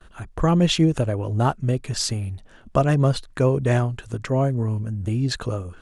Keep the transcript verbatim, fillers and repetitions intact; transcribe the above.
I promise you that I will not make a scene, but I must go down to the drawing-room in these clothes.